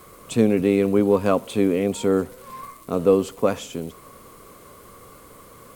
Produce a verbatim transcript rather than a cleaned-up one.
opportunity, and we will help to answer uh, those questions.